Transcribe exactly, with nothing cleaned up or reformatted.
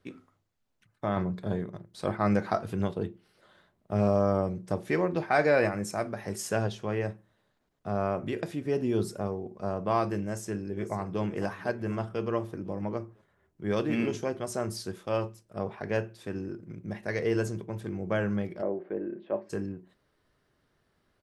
فاهمك، ايوه بصراحة عندك حق في النقطة دي. آه طب في برضو حاجة يعني ساعات بحسها شوية. آه بيبقى في فيديوز او آه بعض الناس اللي بيبقوا عندهم الى حد ما خبرة في البرمجة، بيقعدوا يقولوا امم. شوية مثلا صفات او حاجات في ال- محتاجة ايه لازم تكون في المبرمج او في الشخص